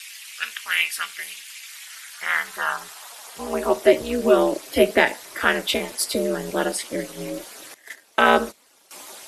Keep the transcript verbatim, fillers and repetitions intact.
and playing something. And um, we hope that you will take that kind of chance too and let us hear you. Um,